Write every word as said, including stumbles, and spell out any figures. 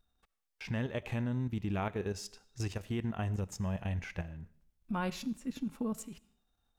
Schnell erkennen, wie die Lage ist, sich auf jeden Einsatz neu einstellen. Meistens ist eine Vorsicht